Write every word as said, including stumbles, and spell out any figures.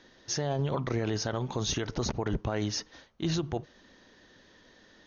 Ese año realizaron conciertos por el país y su popularidad